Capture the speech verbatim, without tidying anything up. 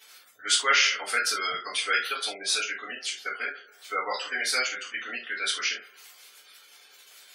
Le squash, en fait, euh, quand tu vas écrire ton message de commit juste après, tu vas avoir tous les messages de tous les commits que tu as squashés.